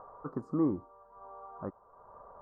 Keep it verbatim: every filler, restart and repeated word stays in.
Look, it's me.